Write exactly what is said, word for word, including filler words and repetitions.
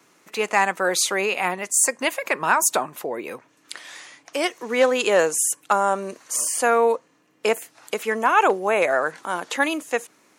fiftieth anniversary, and it's a significant milestone for you. It really is. Um, so if if you're not aware, uh, turning fifty